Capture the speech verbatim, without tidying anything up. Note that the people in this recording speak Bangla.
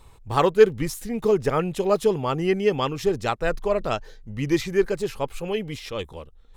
ভারতের বিশৃঙ্খল যান চলাচল মানিয়ে নিয়ে মানুষের যাতায়াত করাটা বিদেশীদের কাছে সবসময়ই বিস্ময়কর।